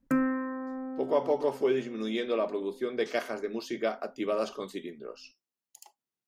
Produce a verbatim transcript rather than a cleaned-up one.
Poco a poco fue disminuyendo la producción de cajas de música activadas con cilindros.